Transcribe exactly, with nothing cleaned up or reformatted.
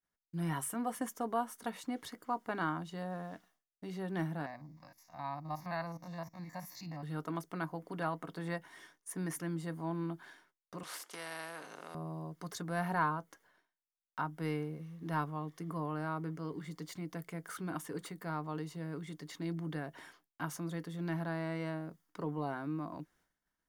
No já jsem vlastně z toho byla strašně překvapená, že, že nehraje vůbec. A byla jsem ráda za to, že aspoň teďka střídal, že ho tam aspoň na chvilku dál, protože si myslím, že on prostě uh, potřebuje hrát, aby dával ty góly a aby byl užitečný tak, jak jsme asi očekávali, že užitečný bude. A samozřejmě to, že nehraje, je problém.